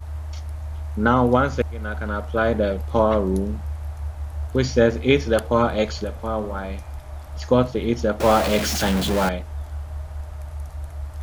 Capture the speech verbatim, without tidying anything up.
Now once again I can apply the power rule, which says a to the power x to the power y is equal to a to the power x times y.